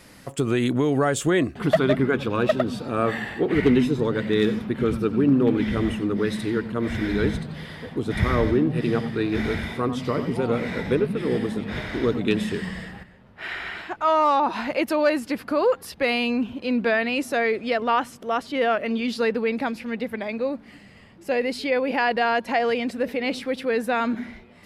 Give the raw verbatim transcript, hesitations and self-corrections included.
After the Will Race win. Christina, congratulations. Uh, what were the conditions like up there? Because the wind normally comes from the west here, it comes from the east. It was a tailwind heading up the, the front straight. Was that a, a benefit or was it work against you? Oh, it's always difficult being in Burnie. So, yeah, last last year, and usually the wind comes from a different angle. So this year we had uh, Taylor into the finish, which was um,